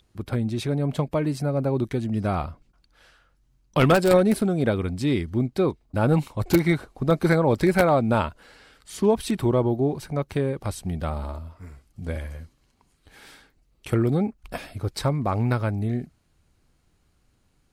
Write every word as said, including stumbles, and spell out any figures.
부터인지 시간이 엄청 빨리 지나간다고 느껴집니다. 얼마 전이 수능이라 그런지 문득 나는 어떻게 고등학교 생활을 어떻게 살아왔나 수없이 돌아보고 생각해 봤습니다. 음. 네. 결론은 이거 참 막 나간 일